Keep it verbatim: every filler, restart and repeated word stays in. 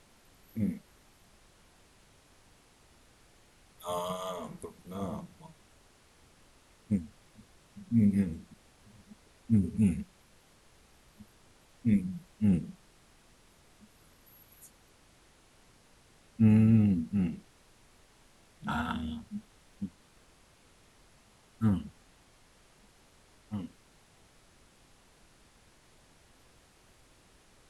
음. 아, 그렇구나. 음, 음, 음, 음, 음, 음, 음, 음, 음. 아, 음, 음.